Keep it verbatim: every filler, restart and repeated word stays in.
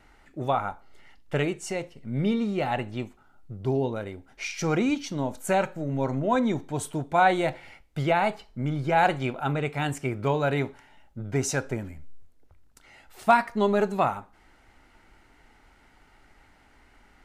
Увага! тридцять мільярдів доларів. Щорічно в церкву мормонів поступає п'ять мільярдів американських доларів десятини. Факт номер два.